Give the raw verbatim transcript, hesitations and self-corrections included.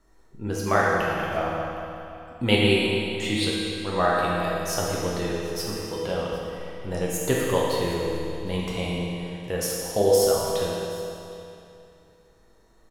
Miss Martin talked about. Maybe she's just remarking that some people do, some people don't, and that it's difficult to maintain this whole self, to